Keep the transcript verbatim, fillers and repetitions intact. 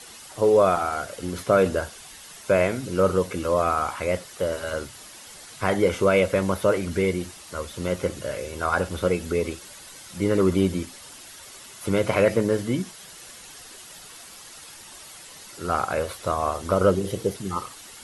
هو الستايل ده، فاهم؟ اللي هو الروك، اللي هو حاجات آه، هادية شوية، فاهم؟ مسار إجباري، لو سمعت ال- يعني لو عارف مسار إجباري، دينا الوديدي، سمعت حاجات للناس دي؟ لا يا اسطى، جرب يوسف تسمع.